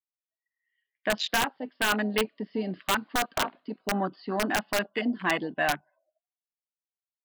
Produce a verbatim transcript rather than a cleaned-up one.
Das Staatsexamen legte sie in Frankfurt ab, die Promotion erfolgte in Heidelberg.